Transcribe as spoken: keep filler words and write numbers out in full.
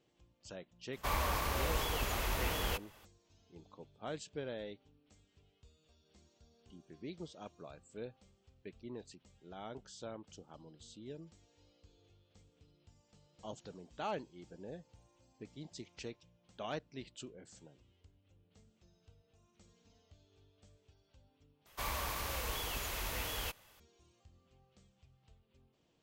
zeigt Jack im Kopf-Hals-Bereich. Die Bewegungsabläufe beginnen sich langsam zu harmonisieren. Auf der mentalen Ebene beginnt sich Jack deutlich zu öffnen.